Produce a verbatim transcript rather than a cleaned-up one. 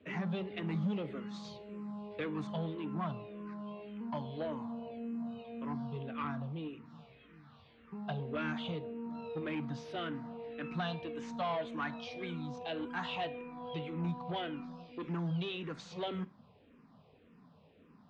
heaven and the universe, there was only one, Allah, Rabbil Alameen, Al-Wahid, who made the sun and planted the stars like trees, Al-Ahad, the unique one, with no need of slumber.